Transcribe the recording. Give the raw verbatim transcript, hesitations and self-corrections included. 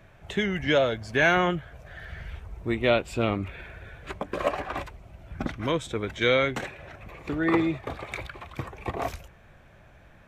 Two jugs down. We got some, most of a jug. Three.